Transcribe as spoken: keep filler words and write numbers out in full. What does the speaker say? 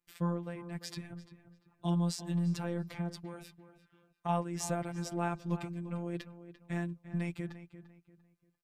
Fur lay next to him, almost an entire cat's worth. Ali sat on his lap looking annoyed and naked.